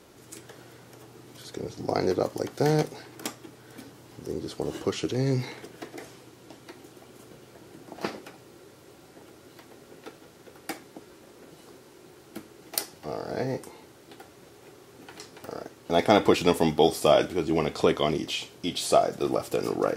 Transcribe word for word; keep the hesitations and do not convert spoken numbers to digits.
Just going to line it up like that. Then you just want to push it in. Alright. Alright. And I kind of push it in from both sides because you want to click on each each side, the left and the right.